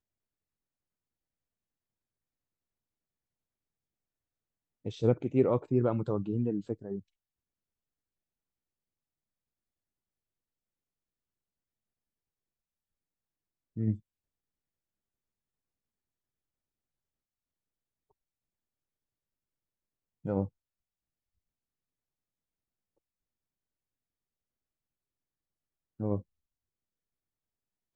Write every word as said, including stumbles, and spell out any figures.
الشباب كتير اه كتير بقى متوجهين للفكره دي. مم. اه. اه.